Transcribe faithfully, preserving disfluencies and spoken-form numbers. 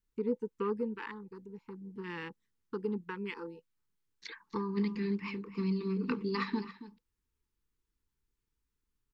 فكرة الطاجن بقى انا بجد بحب آه، طاجن البامية قوي. اه، وانا كمان بحبه كمان لما بيبقى باللحمه.